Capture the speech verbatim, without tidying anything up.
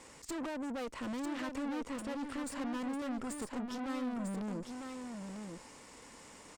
जौगाबोबाय थानाय हाथाइनि थासारिखौ साननानै जों गोसोखौ गिनाय मोनो।